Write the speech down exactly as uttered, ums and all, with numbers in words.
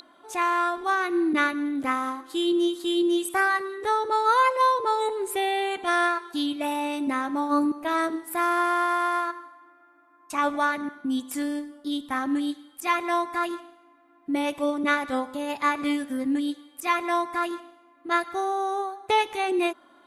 茶碗なんだ日に日に三度もあのもんせば綺麗なもんかんさ。茶碗についたみじゃろかい、めごなどけあるぐみじゃろかい、まこでけね